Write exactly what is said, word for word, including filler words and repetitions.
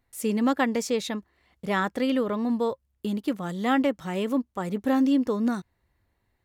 Cinema കണ്ട ശേഷം രാത്രിയിൽ ഉറങ്ങുമ്പോ എനിക്ക് വല്ലാണ്ടെ ഭയവും പരിഭ്രാന്തിയും തോന്നാ.